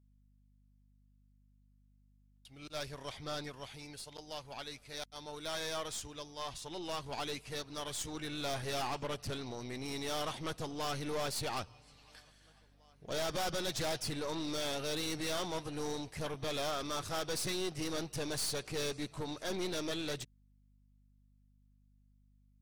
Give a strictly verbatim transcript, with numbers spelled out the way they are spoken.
بسم الله الرحمن الرحيم. صلى الله عليك يا مولاي يا رسول الله، صلى الله عليك يا ابن رسول الله، يا عبرة المؤمنين، يا رحمة الله الواسعة، ويا باب نجاة الأمة، غريب يا مظلوم كربلاء، ما خاب سيدي من تمسك بكم، أمن من لجأ